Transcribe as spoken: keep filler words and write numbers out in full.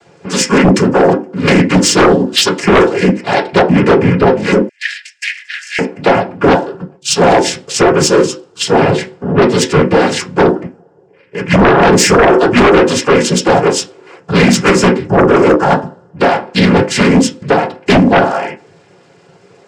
The stream to God may do so securely at www dot gov slash services slash register dash vote. If you are unsure of your registration status, please visit border hip hop dot elections dot n y.